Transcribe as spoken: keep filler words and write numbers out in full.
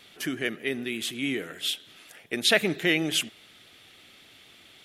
to him in these years. In Second Kings